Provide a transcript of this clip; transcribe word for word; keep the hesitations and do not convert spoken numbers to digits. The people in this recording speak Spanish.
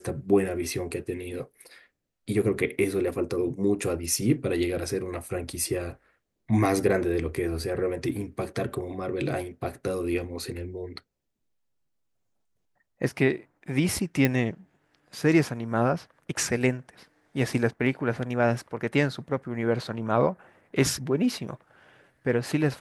esta buena visión que ha tenido. Y yo creo que eso le ha faltado mucho a D C para llegar a ser una franquicia más grande de lo que es. O sea, realmente impactar como Marvel ha impactado, digamos, en el mundo. Es que D C tiene series animadas excelentes. Y así las películas animadas, porque tienen su propio universo animado, es buenísimo. Pero sí les